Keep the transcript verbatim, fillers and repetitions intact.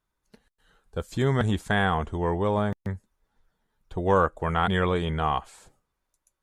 The few men he found who were willing to work were not nearly enough.